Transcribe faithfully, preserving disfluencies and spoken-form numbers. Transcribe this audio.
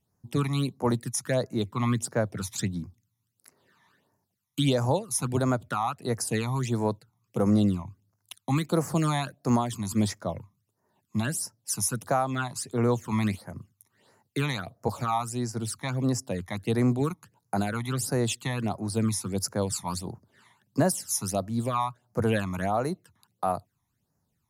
kulturní, politické i ekonomické prostředí. I jeho se budeme ptát, jak se jeho život proměnil. O mikrofonu je Tomáš Nezmeškal. Dnes se setkáme s Iljou Fominichem. Ilja pochází z ruského města Jekatěrinburg a narodil se ještě na území Sovětského svazu. Dnes se zabývá prodejem realit a